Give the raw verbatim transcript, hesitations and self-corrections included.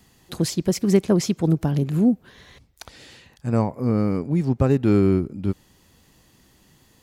Aussi, parce que vous êtes là aussi pour nous parler de vous. Alors, euh, oui, vous parlez de, de